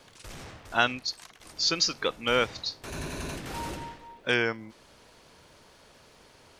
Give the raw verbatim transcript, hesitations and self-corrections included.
And since it got nerfed, um,